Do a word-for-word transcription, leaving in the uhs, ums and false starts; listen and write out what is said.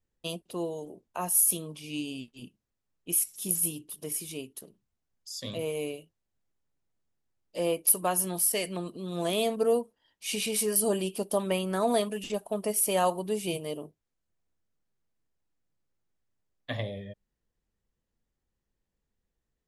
Momento assim de esquisito desse jeito. Sim. É, é, Tsubasa não sei, não, não lembro. X X X Rolik eu também não lembro de acontecer algo do gênero. É,